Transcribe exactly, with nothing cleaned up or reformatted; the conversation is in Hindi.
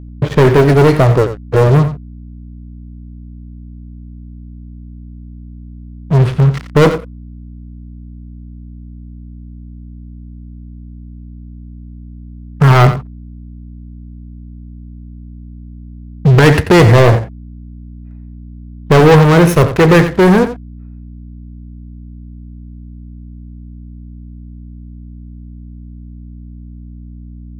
शेल्टर की तरह ही काम कर रहा है ना। पर हाँ बेड पे है, क्या वो हमारे सबके बेड पे है?